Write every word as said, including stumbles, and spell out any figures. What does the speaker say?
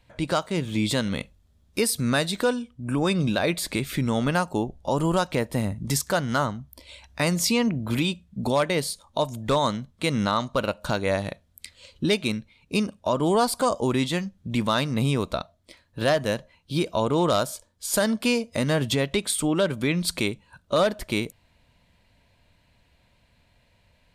Antarctica के reason में। इस मैजिकल ग्लोइंग लाइट्स के फिनोमेना को ऑरोरा कहते हैं, जिसका नाम ancient Greek goddess of dawn के नाम पर रखा गया है। लेकिन इन ऑरोरास का ओरिजिन डिवाइन नहीं होता, रैदर ये ऑरोरास सन के एनर्जेटिक सोलर विंड्स के अर्थ के